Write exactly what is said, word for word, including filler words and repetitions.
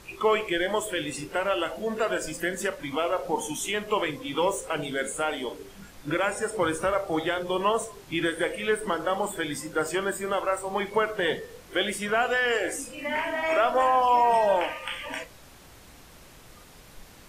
Y queremos felicitar a la Junta de Asistencia Privada por su ciento veintidós aniversario. Gracias por estar apoyándonos y desde aquí les mandamos felicitaciones y un abrazo muy fuerte. ¡Felicidades! ¡Felicidades! ¡Bravo!